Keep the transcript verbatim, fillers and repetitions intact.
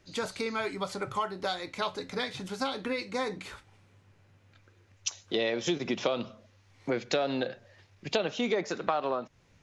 just came out. You must have recorded that at Celtic Connections. Was that a great gig? Yeah, it was really good fun. We've done we've done a few gigs at the Badlands.